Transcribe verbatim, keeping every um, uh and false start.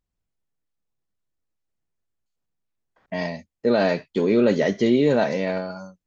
À, tức là chủ yếu là giải trí với lại ờ,